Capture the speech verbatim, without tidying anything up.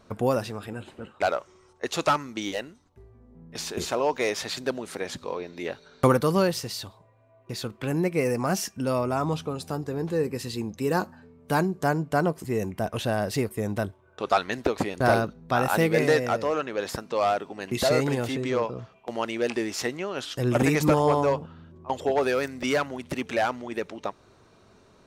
Lo puedas imaginar, claro. Claro, hecho tan bien, es, es algo que se siente muy fresco hoy en día. Sobre todo es eso, que sorprende que además lo hablábamos constantemente de que se sintiera tan, tan, tan occidental, o sea, sí, occidental. Totalmente occidental. O sea, parece a, a, nivel que... de, a todos los niveles, tanto argumental diseño, al principio sí, como a nivel de diseño. Es, el parece ritmo... que estás jugando a un juego de hoy en día muy triple A, muy de puta.